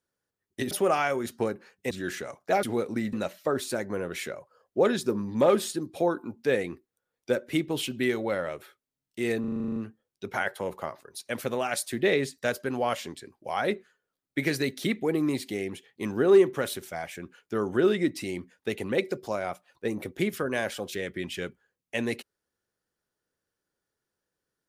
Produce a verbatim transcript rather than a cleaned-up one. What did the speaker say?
It's what I always put into your show. That's what leads in the first segment of a show. What is the most important thing that people should be aware of in the Pac twelve conference? And for the last two days, that's been Washington. Why? Because they keep winning these games in really impressive fashion. They're a really good team. They can make the playoff. They can compete for a national championship, and they can